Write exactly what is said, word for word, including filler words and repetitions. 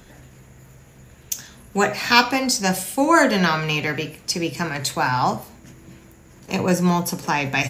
What happened to the four denominator be to become a twelve? It was multiplied by